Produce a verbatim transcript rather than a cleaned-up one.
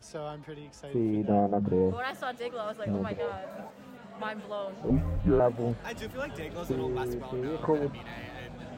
So I'm pretty excited. Sí, no, no creo. When I saw Dayglow, I was like, oh my god, mind blown. I do feel like Dayglow is a little less well known than Amine.